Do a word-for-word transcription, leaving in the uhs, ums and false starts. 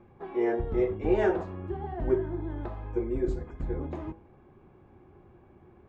and, and, and with the music too.